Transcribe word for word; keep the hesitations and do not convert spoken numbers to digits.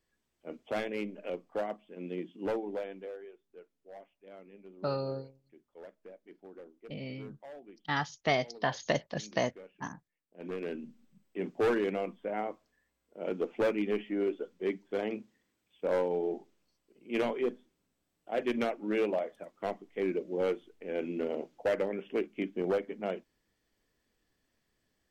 uh, planting of crops in these lowland areas that wash down into the river oh. to collect that before it ever gets okay. to the river. All these, aspetta, all aspetta, aspetta. Ah. And then in Emporia on south, uh, the flooding issue is a big thing. So, you know, it's, I did not realize how complicated it was, and uh, quite honestly, it keeps me awake at night.